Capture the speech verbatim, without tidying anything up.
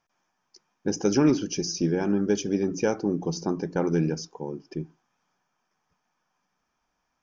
Le stagioni successive hanno invece evidenziato un costante calo degli ascolti.